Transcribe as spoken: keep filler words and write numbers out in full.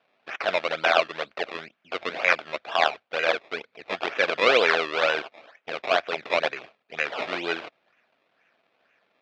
it's kind of an amalgam of different different hands in the pot. But I think, I think you said it earlier was, you know, class lane quantity. You know, he was